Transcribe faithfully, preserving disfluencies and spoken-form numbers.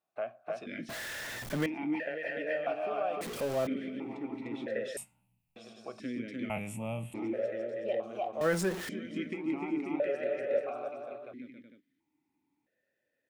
Okay, that's it. I mean, I mean, I feel like a lot of interpretation. What do you do? God is love. Yeah, yeah. Or is it? Do you think? Do you think?